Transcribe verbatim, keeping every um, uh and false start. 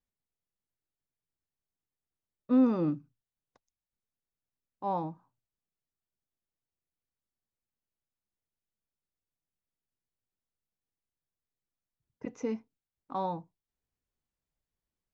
음, 어, 그치. 어,